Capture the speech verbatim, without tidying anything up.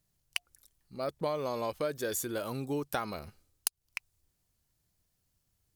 Mekpɔ lɔlɔ̃ ƒe dzesi le ŋgó tame.